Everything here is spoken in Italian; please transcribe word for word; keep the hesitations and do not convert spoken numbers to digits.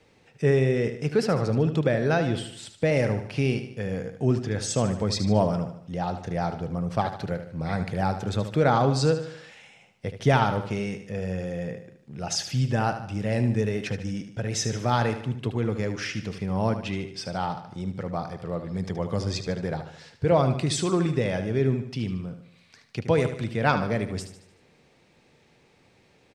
Eh, e questa è una cosa molto bella. Io spero che eh, oltre a Sony poi si muovano gli altri hardware manufacturer, ma anche le altre software house. È chiaro che eh, la sfida di rendere, cioè di preservare tutto quello che è uscito fino ad oggi sarà improba e probabilmente qualcosa si perderà, però anche solo l'idea di avere un team che poi applicherà magari questi